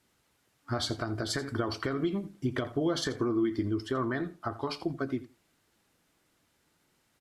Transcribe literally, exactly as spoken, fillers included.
a setanta-set graus Kelvin i que puga ser produït industrialment a cost competitiu.